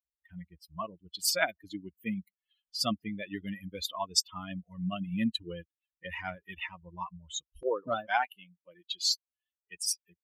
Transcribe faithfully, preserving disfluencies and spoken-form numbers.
kind of gets muddled, which is sad because you would think something that you're going to invest all this time or money into it, it have it have a lot more support right. or backing, but it just it's it,